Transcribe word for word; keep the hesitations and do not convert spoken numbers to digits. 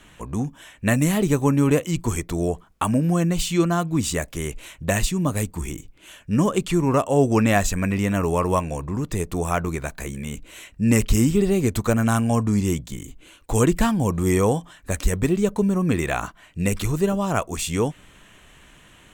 Ũndũ na nĩ yarigagwo nĩ ũrĩa ikũhĩtwo amu mwene cio na ngui ciake ndaciumaga ikuhĩ, no ĩkĩũrũra o ũguo nĩ yacemanirie na rũa rwa ng'ondu rũtetwo handũ gĩthaka-inĩ na ĩkĩigĩrĩra ĩgĩtukana na ng'ondu iria ingĩ. Kori ka ng'ondu ĩyo gakĩambĩrĩria kũmĩrũmĩrĩra na ĩkĩhũthĩra wara ũcio